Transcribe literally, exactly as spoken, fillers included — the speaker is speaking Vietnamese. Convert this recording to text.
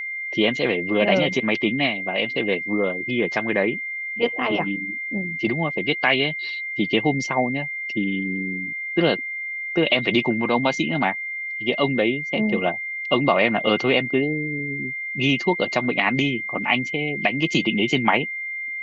thì em sẽ phải vừa đánh ở Ừ, trên máy tính này và em sẽ phải vừa ghi ở trong cái đấy. viết tay à? thì Ừ. thì đúng rồi, phải viết tay ấy. Thì cái hôm sau nhá, thì tức là tức là em phải đi cùng một ông bác sĩ nữa mà. Thì cái ông đấy sẽ kiểu Ừ. là ông bảo em là ờ thôi em cứ ghi thuốc ở trong bệnh án đi, còn anh sẽ đánh cái chỉ định đấy trên máy.